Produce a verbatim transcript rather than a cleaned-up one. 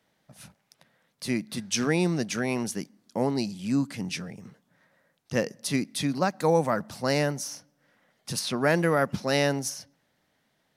to, to dream the dreams that only you can dream, to, to, to let go of our plans, to surrender our plans